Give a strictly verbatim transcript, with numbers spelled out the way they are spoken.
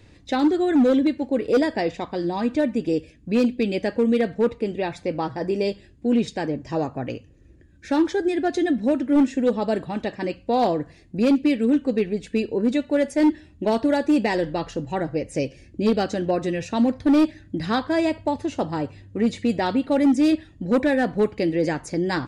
চান্দগড় মৌলভীপুকুর এলাকায় সকাল নয়টার দিকে বিএনপির নেতাকর্মীরা ভোট কেন্দ্রে আসতে বাধা দিলে পুলিশ তাদের ধাওয়া করে। সংসদ নির্বাচনে ভোট গ্রহণ শুরু হবার ঘণ্টাখানেক পর বিএনপির রুহুল কবির রিজভী অভিযোগ করেছেন, গতরাতেই ব্যালট বাক্স ভরা হয়েছে। নির্বাচন বর্জনের সমর্থনে ঢাকায় এক পথসভায় রিজভী দাবি করেন যে ভোটাররা ভোট কেন্দ্রে যাচ্ছেন না।